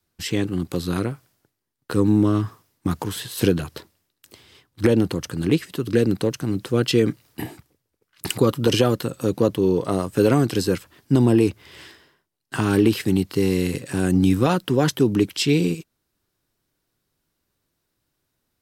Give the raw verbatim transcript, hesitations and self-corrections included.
отношението на пазара към а, макросредата. От гледна точка на лихвите, от гледна точка на това, че когато държавата, а, когато а, Федералният резерв намали а, лихвените а, нива, това ще облегчи